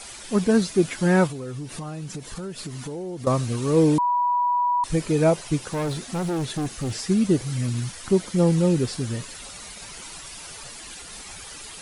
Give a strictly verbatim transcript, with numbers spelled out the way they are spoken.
Or does the traveler who finds a purse of gold on the road pick it up because others who preceded him took no notice of it?